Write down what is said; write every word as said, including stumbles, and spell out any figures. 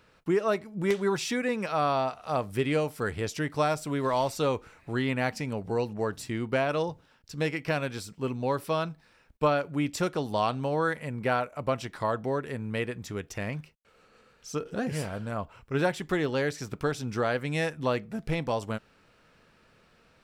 We like we we were shooting uh, a video for history class, so we were also reenacting a World War Two battle to make it kind of just a little more fun. But we took a lawnmower and got a bunch of cardboard and made it into a tank. So nice. Yeah, I know. But it was actually pretty hilarious because the person driving it, like the paintballs went